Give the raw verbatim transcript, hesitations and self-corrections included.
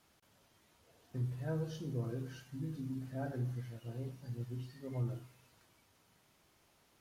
Im Persischen Golf spielte die Perlenfischerei eine wichtige Rolle.